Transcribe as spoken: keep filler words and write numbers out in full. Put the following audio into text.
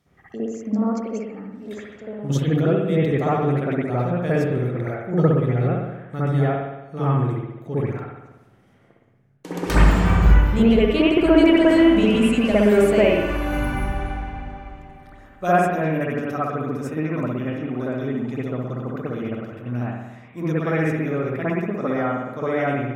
It's not Islam. முஸ்லிம்கள் நேற்றைய தாக்குதல் கண்டிப்பாக பேஸ்புக்கில் இருக்கிற ஊடகவியலாளர் நதியா லாம்லி கூறினார். நீங்கள் கேட்டுக்கொண்டிருப்பது பிபிசி தமிழோசை. பாலஸ்தீனில் நடைபெற்ற தாக்குதல் குறித்த செய்திகள் மத்திய நிகழ்ச்சியில் ஊடகங்களில் முக்கியத்துவம் கொடுக்கப்பட்டு வெளியிடப்பட்டுள்ளன. இந்த கொலை செய்தவர்கள் கண்டித்து கொலையாளி